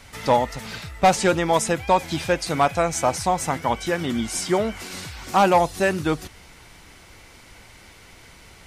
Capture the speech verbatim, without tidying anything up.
Passionnément septante qui fête ce matin sa cent cinquantième émission à l'antenne de